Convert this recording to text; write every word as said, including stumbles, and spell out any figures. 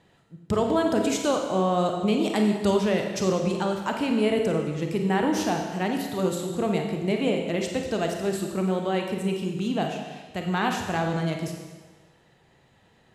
Problém totižto uh, není ani to, že čo robí, ale v akej miere to robí. Že keď narúša hranicu tvojho súkromia, keď nevie rešpektovať tvoje súkromie, lebo aj keď s niekým bývaš, tak máš právo na nejaký